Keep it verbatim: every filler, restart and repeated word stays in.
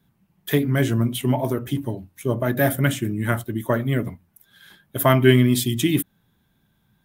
take measurements from other people. So by definition, you have to be quite near them. If I'm doing an E C G